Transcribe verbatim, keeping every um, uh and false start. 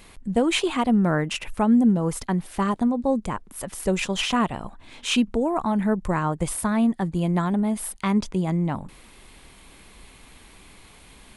Though she had emerged from the most unfathomable depths of social shadow, she bore on her brow the sign of the anonymous and the unknown.